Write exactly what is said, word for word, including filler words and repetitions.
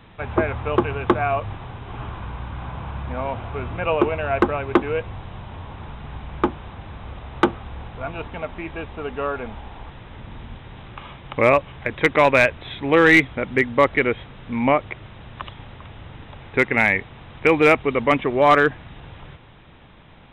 I try to filter this out. You know, if it was middle of winter, I probably would do it. But I'm just going to feed this to the garden. Well, I took all that slurry, that big bucket of muck, took and I filled it up with a bunch of water.